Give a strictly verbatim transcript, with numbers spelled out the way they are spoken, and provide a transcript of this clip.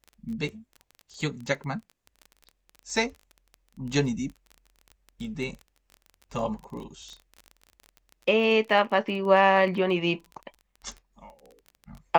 B. Hugh Jackman. C. Johnny Depp. Y D. Tom Cruise. Eh, está fácil igual, Johnny Depp. Oh.